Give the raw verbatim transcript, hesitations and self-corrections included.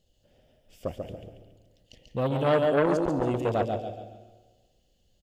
Fractal. Now, you know, I've always believed that I